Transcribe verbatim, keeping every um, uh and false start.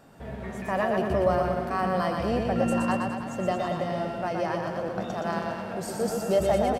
Sekarang dikeluarkan lagi pada saat sedang ada perayaan atau upacara khusus, biasanya